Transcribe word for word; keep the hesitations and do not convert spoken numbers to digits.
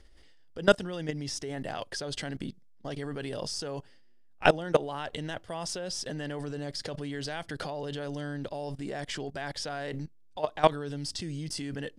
but nothing really made me stand out because I was trying to be like everybody else. So I learned a lot in that process. And then over the next couple of years after college, I learned all of the actual backside algorithms to YouTube, and it